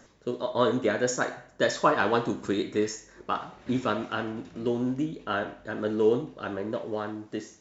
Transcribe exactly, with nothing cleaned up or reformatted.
so on the other side that's why I want to create this but if I'm I'm lonely I'm I'm alone I might not want this